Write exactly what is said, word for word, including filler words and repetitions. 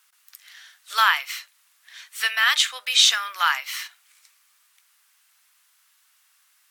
Live. The match will be shown live.